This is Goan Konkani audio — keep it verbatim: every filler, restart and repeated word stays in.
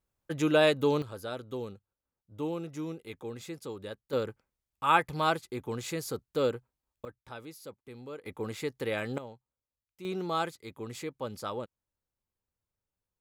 जुलय दोन हजार दोन, दोन जून एकुणशें चवद्यात्तर, आठ मार्च एकुणशें सत्तर, अठ्ठावीस सप्टेंबर एकुणशें त्र्याण्णव, तीन मार्च एकुणशें पंचावन